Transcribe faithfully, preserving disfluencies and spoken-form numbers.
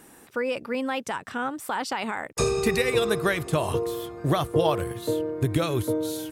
Free at greenlight.com slash iHeart. Today on the Grave Talks, rough waters, the ghosts,